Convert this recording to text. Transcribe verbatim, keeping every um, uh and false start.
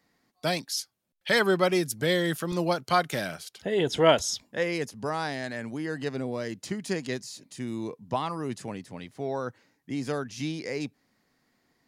Thanks. Hey, everybody, it's Barry from the What Podcast. Hey, it's Russ. Hey, it's Brian, and we are giving away two tickets to Bonnaroo twenty twenty-four. These are G A